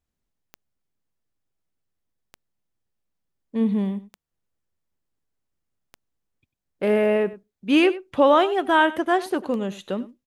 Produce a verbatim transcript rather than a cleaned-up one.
Hı hı. Ee, bir Polonya'da arkadaşla konuştum.